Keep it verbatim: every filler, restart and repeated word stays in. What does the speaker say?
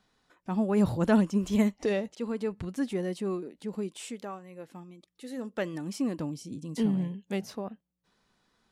然后我也活到了今天，对，就会就不自觉的就就会去到那个方面，就是一种本能性的东西已经成为、嗯、没错。